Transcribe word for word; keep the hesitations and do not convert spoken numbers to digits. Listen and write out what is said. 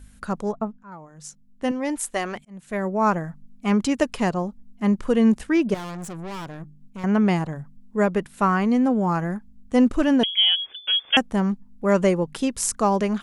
couple of hours. Then rinse them in fair water. Empty the kettle and put in three gallons of water and the madder. Rub it fine in the water, then put in the let them where they will keep scalding